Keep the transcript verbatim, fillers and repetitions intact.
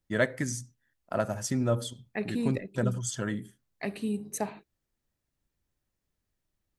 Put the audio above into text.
يركز على تحسين نفسه، اكيد بيكون اكيد. تنافس شريف. اكيد صح.